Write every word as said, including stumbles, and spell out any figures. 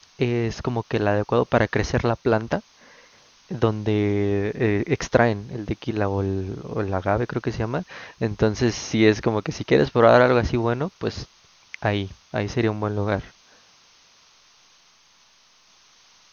es como que el adecuado para crecer la planta donde eh, extraen el tequila o el, o el agave, creo que se llama. Entonces, si es como que si quieres probar algo así bueno, pues ahí, ahí sería un buen lugar.